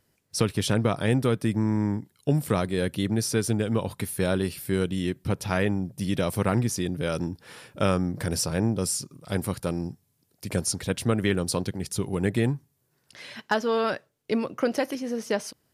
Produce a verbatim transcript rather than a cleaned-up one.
Solche scheinbar eindeutigen Umfrageergebnisse sind ja immer auch gefährlich für die Parteien, die da vorangesehen werden. Ähm, kann es sein, dass einfach dann die ganzen Kretschmann-Wähler am Sonntag nicht zur Urne gehen? Also im, grundsätzlich ist es ja so,